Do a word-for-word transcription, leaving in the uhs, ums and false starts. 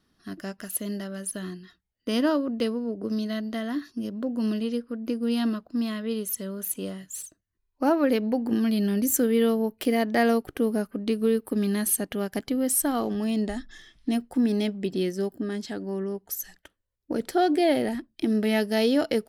ak'akasendabazaana. Leero obudde bubugumira ddala ng'ebbugumu liri ku ddiguli amakumi abiri Celsius. Wabula ebbugumu lino lisuubira obukkira ddala okutuuka ku ddiguli kkumi na ssatu wakati w'essaawa omwenda ne kkumi n'ebbiri ez'okumakya g'olwokusatu. We twogerera embuyaga yo